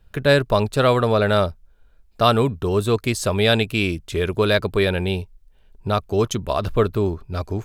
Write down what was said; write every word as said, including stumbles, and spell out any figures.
Bike tyre puncture అవడం వలన తాను డోజోకి సమయానికి చేరుకోలేకపోయానని నా కోచ్ బాధపడుతూ నాకు ఫోన్ చేశాడు.